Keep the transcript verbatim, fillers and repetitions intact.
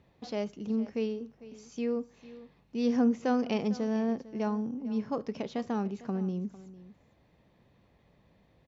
as Lim Kay Siu, Lee Hee Seng and Angela Liong we hope to capture some of these common names